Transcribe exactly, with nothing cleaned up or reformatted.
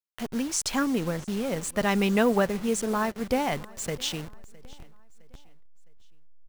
"At least tell me where he is, that I may know whether he is alive or dead," said she.